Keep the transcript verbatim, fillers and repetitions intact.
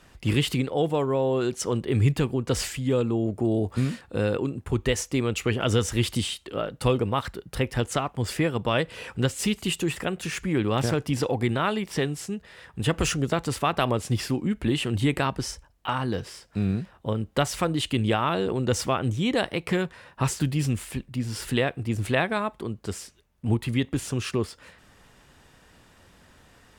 die richtigen Overalls und im Hintergrund das F I A-Logo mhm. äh, und ein Podest dementsprechend. Also das ist richtig äh, toll gemacht, trägt halt zur Atmosphäre bei und das zieht dich durchs ganze Spiel. Du hast ja. halt diese Originallizenzen und ich habe ja schon gesagt, das war damals nicht so üblich und hier gab es alles. Mhm. Und das fand ich genial und das war an jeder Ecke, hast du diesen, dieses Flair, diesen Flair gehabt und das motiviert bis zum Schluss.